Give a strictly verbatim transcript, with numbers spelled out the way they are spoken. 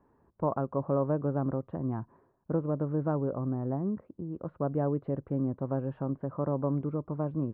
Po alkoholowego zamroczenia rozładowywały one lęk i osłabiały cierpienie towarzyszące chorobom dużo poważniejszym.